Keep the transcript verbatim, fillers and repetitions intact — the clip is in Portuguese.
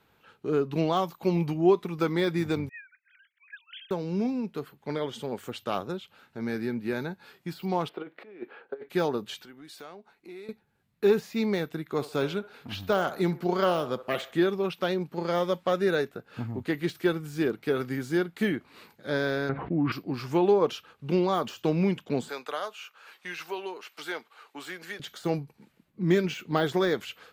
uh, de um lado como do outro, da média e da mediana. Estão muito, quando elas são afastadas, a média e a mediana, isso mostra que aquela distribuição é assimétrica, ou seja, está empurrada para a esquerda ou está empurrada para a direita. Uhum. O que é que isto quer dizer? Quer dizer que uh, os, os valores de um lado estão muito concentrados e os valores, por exemplo, os indivíduos que são menos, mais leves,